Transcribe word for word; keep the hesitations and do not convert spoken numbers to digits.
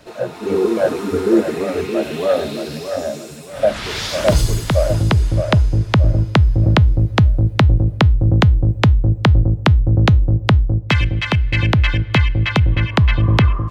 That's the word, that's the word, that's the word, that's the word, that's the word. That's what, that's what it's like.